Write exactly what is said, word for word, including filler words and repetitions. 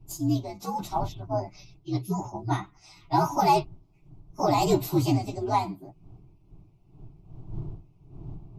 提那个周朝时候的一个诸侯嘛，然后后来后来就出现了这个乱子。